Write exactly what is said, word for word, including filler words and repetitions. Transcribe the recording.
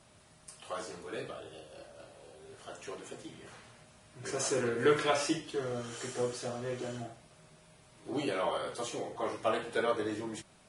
Troisième volet, bah, les, les fractures de fatigue. Donc ça c'est le, le classique euh, que tu as observé également. Oui, alors attention, quand je parlais tout à l'heure des lésions musculaires,